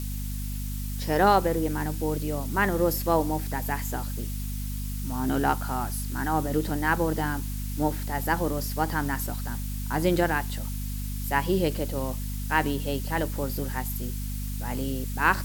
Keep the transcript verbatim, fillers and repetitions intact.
چرا آبروی منو بردی و منو رسوا و مفتضح ساختی؟ مانولاکاس، من آبروتو نبردم، مفتضح و رسواتم نساختم. از اینجا رد شو. صحیحه که تو قوی هیکل و پرزور هستی، ولی بخت